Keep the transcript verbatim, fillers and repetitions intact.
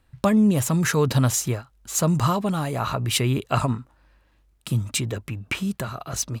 पण्यसंशोधनस्य सम्भावनायाः विषये अहं किञ्चिदपि भीतः अस्मि।